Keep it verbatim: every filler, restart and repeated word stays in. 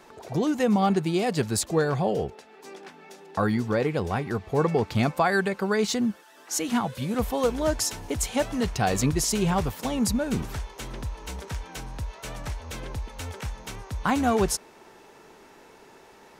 Glue them onto the edge of the square hole. Are you ready to light your portable campfire decoration? See how beautiful it looks? It's hypnotizing to see how the flames move. I know it's